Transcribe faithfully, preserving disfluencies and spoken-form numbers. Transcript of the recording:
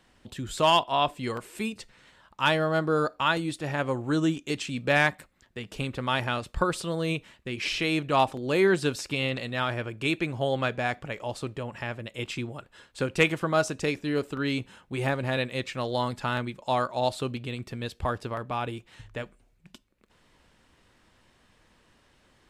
to saw off your feet. I remember I used to have a really itchy back. They came to my house personally. They shaved off layers of skin, and now I have a gaping hole in my back, but I also don't have an itchy one. So take it from us at Take three oh three. We haven't had an itch in a long time. We are also beginning to miss parts of our body that